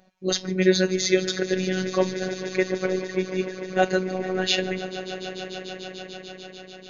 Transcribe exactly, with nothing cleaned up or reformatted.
Les primeres edicions que tenien en compte aquest aparell crític daten del Renaixement.